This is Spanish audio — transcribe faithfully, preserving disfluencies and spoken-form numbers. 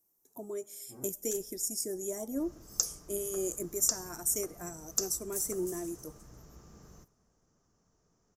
como este ejercicio diario eh, empieza a, hacer, a transformarse en un hábito.